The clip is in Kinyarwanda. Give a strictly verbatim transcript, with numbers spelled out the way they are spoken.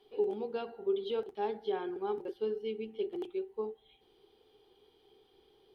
ubumuga ku buryo itajyanwa mu gasozi, biteganyijwe ko